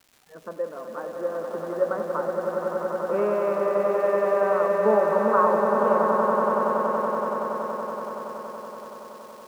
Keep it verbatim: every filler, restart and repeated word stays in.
Não saber não, mas a comida é mais fácil. É... Bom, vamos lá.